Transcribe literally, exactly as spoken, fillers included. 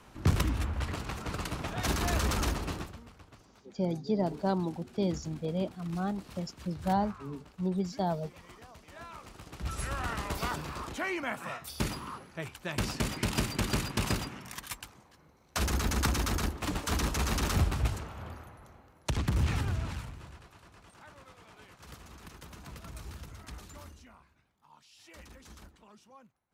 yagiraga mu guteza imbere Amani Festival n'ibizaba Team effort. Hey, thanks. Gotcha. Oh shit, this is a close one.